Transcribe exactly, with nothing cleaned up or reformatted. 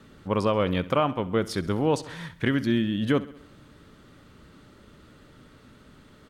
Образование Трампа, Бетси Девос, идет